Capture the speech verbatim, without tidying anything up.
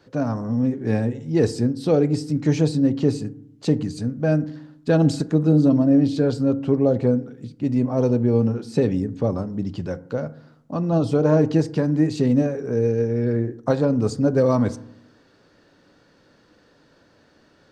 Tamam mı? E, yesin. Sonra gitsin köşesine kesin, çekilsin. Ben canım sıkıldığın zaman evin içerisinde turlarken gideyim arada bir onu seveyim falan bir iki dakika. Ondan sonra herkes kendi şeyine e, ajandasına devam etsin.